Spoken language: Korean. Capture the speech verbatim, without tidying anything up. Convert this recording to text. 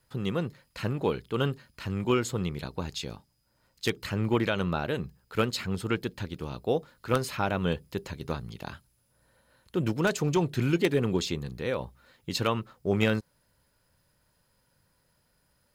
손님은 단골 또는 단골 손님이라고 하지요. 즉 단골이라는 말은 그런 장소를 뜻하기도 하고 그런 사람을 뜻하기도 합니다. 또 누구나 종종 들르게 되는 곳이 있는데요. 이처럼 오면